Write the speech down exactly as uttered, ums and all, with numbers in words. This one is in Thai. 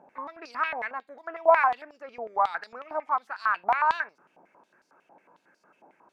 มึงดีถ้างั้นนะกูก็ไม่ได้ว่าอะไรถ้ามึงจะอยู่อ่ะแต่มึงต้องทำความสะอาดบ้าง